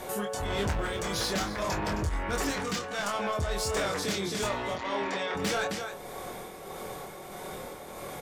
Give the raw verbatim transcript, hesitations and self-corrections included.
freaky and brandy shopper. Now take a look at how my lifestyle changed up. I'm on now, got